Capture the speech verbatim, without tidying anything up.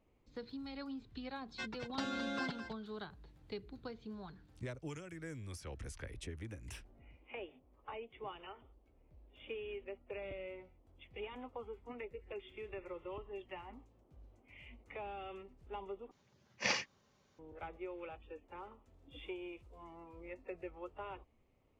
Să fii mereu inspirat și de oameni buni înconjurat. Te pupă, Simona. Iar urările nu se opresc aici, evident. Hei, aici Oana. Și despre Ciprian nu pot să spun decât că îl știu de vreo douăzeci de ani. Că l-am văzut în radioul acesta și cum este devotat